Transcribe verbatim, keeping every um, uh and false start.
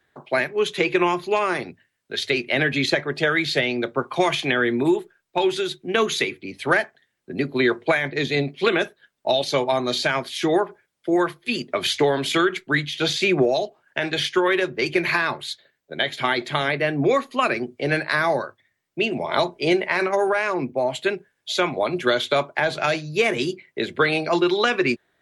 plant was taken offline. The state energy secretary saying the precautionary move poses no safety threat. The nuclear plant is in Plymouth, also on the South Shore. Four feet of storm surge breached a seawall and destroyed a vacant house. The next high tide and more flooding in an hour. Meanwhile, in and around Boston, someone dressed up as a Yeti is bringing a little levity.